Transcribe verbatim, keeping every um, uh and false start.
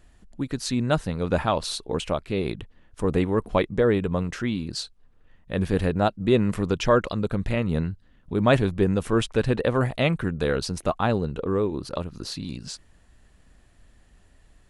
We could see nothing of the house or stockade, for they were quite buried among trees, and if it had not been for the chart on the companion, we might have been the first that had ever anchored there since the island arose out of the seas.